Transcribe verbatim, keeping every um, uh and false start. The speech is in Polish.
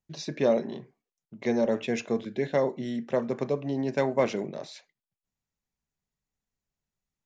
Do sypialni. Generał ciężko oddychał i prawdopodobnie nie zauważył nas.